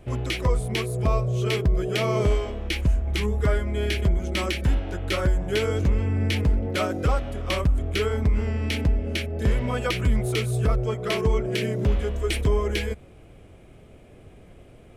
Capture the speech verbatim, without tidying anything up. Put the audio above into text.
Будто космос волшебная, другая мне не нужна, ты такая нежная. Да-да, ты офигенная, ты моя принцесса, я твой король, и будет в истории.